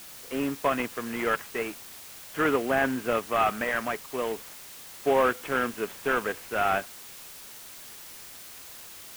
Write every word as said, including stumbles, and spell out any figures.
AIM funding from New York State through the lens of uh, Mayor Mike Quill's four terms of service. Uh,